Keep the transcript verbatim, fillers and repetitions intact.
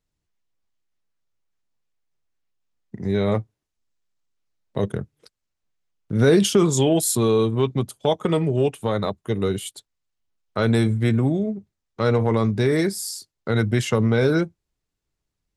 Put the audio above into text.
Ja, okay. Welche Soße wird mit trockenem Rotwein abgelöscht? Eine Veloux, eine Hollandaise, eine Béchamel